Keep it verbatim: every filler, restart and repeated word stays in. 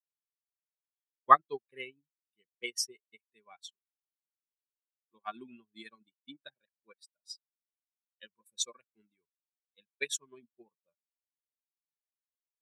¿Cuánto creen que pese este vaso? Los alumnos dieron distintas respuestas. El profesor respondió: el peso no importa.